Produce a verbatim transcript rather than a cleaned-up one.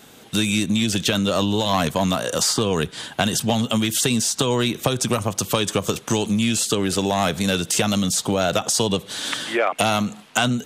the news agenda alive on that story, and it's one, and we've seen story, photograph after photograph that's brought news stories alive. You know, the Tiananmen Square, that sort of, yeah. Um, and